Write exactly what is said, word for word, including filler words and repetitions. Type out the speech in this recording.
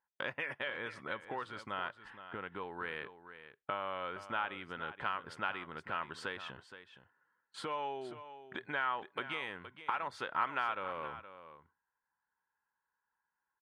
it's, of course, it's not going to go red. Uh, it's not even a com- it's not even a conversation. So now, again, I don't say I'm not a